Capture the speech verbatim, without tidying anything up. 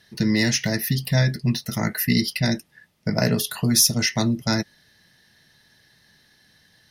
oder mehr Steifigkeit und Tragfähigkeit bei weitaus größerer Spannbreite.